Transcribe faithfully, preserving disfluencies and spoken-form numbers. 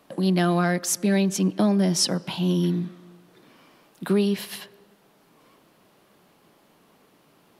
we know are experiencing illness or pain, grief.